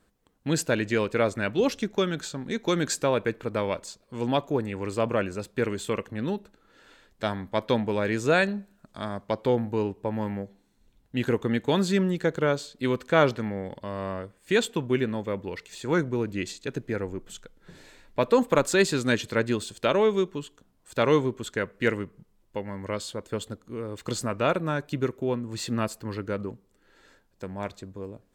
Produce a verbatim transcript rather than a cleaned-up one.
Мы стали делать разные обложки к комиксам, и комикс стал опять продаваться. В Алмаконе его разобрали за первые сорок минут. Там потом была Рязань, а потом был, по-моему, Микрокомикон зимний как раз. И вот каждому э, фесту были новые обложки. Всего их было десять. Это первый выпуск. Потом в процессе, значит, родился второй выпуск. Второй выпуск я первый, по-моему, раз отвез на, э, в Краснодар на Киберкон в восемнадцатом уже году. Это в марте было.